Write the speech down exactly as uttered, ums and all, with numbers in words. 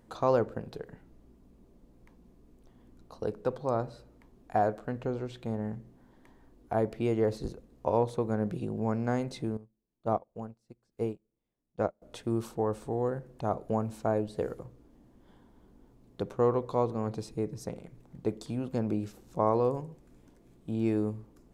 color printer. Click the plus, add printers or scanner. I P address is also going to be one ninety-two dot one sixty-eight dot two forty-four dot one fifty. The protocol is going to say the same. The queue is going to be follow, you,